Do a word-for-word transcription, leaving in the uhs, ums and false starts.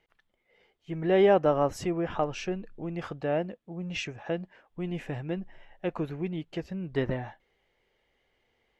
Yemla-aɣ-d aɣersiw iḥercen, win ixeddɛen, win icebḥen, win ifehmen akked win yekkaten ddreɛ.